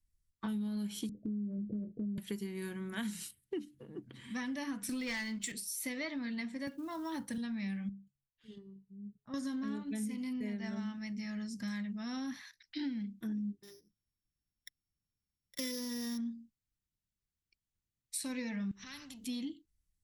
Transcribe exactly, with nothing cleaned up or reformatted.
Ay vallahi hiç bilmiyorum. Tavuktan nefret ediyorum ben. Ben de hatırlı yani ço- severim öyle nefret etmem ama hatırlamıyorum. Hmm. O Evet zaman ben hiç seninle sevmem. devam ediyoruz galiba. Aynen. Ee, Soruyorum. Hangi dil